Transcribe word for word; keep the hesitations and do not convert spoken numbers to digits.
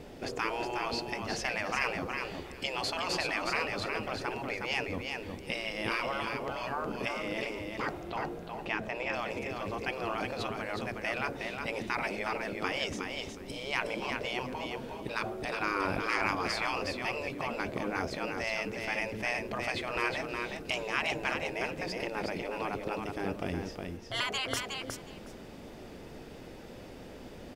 Estamos, estamos ya celebrando, celebrando, y no solo celebrando, sino que estamos viviendo. Eh, hablo por eh, el impacto que ha tenido el Instituto Tecnológico Superior de Tela en esta región del país, y al mismo tiempo la, la, la grabación de técnicos, la grabación de diferentes profesionales en áreas pertinentes en la región noratlántica del país.